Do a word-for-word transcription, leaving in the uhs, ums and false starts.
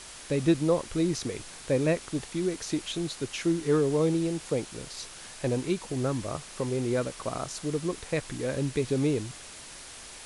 They did not please me. They lacked with few exceptions the true Erewhonian frankness, and an equal number, from any other class, would have looked happier and better men.